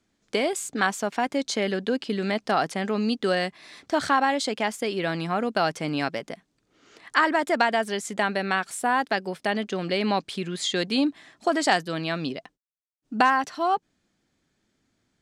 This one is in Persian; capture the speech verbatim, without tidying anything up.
دس مسافت چهل و دو کیلومتر تا آتن رو میدوه تا خبر شکست ایرانی ها رو به آتنیا بده. البته بعد از رسیدن به مقصد و گفتن جمله ما پیروز شدیم، خودش از دنیا میره. بعدها